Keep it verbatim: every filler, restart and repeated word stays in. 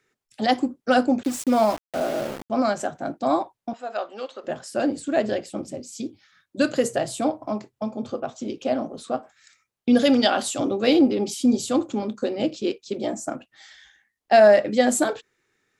l'accomplissement euh, pendant un certain temps en faveur d'une autre personne et sous la direction de celle-ci de prestations en, en contrepartie desquelles on reçoit une rémunération. Donc, vous voyez une définition que tout le monde connaît qui est, qui est bien simple. Euh, bien simple,